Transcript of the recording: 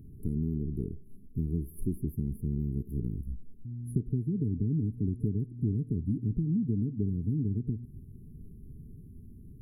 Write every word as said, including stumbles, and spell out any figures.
Pendant leur deuil, enregistré ses chansons dans votre livre. Ce projet d'album entre le Québec et l'Acadie a permis de mettre de l'avant le répertoire.